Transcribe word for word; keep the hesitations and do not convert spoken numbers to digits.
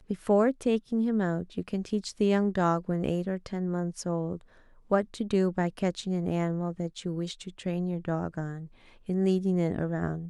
Before taking him out, you can teach the young dog when eight or ten months old what to do by catching an animal that you wish to train your dog on and leading it around.